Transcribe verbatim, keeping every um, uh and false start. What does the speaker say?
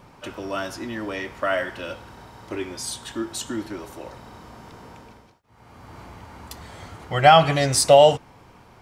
lens in your way prior to putting the screw, screw through the floor. We're now going to install